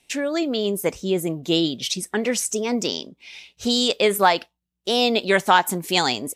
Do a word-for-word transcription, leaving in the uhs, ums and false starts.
truly means that he is engaged. He's understanding. He is like in your thoughts and feelings.